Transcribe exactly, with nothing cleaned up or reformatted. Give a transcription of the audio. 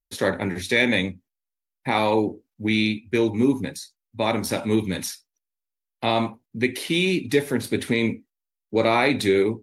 start understanding how we build movements, bottoms-up movements. Um, the key difference between what I do